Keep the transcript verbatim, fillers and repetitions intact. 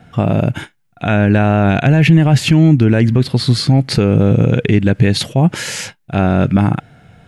euh, à la à la génération de la Xbox trois cent soixante euh, et de la P S trois, euh, bah